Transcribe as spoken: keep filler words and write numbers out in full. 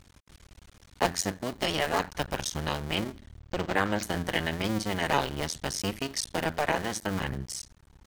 Executa i adapta personalment programes d'entrenament general i específics per a parades de mans.